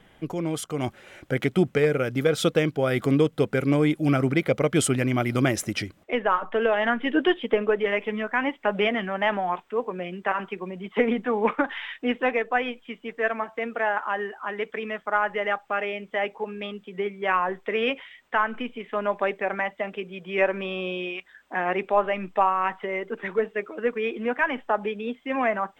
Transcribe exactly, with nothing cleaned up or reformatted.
conoscono, perché tu per diverso tempo hai condotto per noi una rubrica proprio sugli animali domestici. Esatto, allora innanzitutto ci tengo a dire che il mio cane sta bene, non è morto come in tanti, come dicevi tu, visto che poi ci si ferma sempre al, alle prime frasi, alle apparenze, ai commenti degli altri. Tanti si sono poi permessi anche di dirmi eh, riposa in pace, tutte queste cose qui. Il mio cane sta benissimo, è in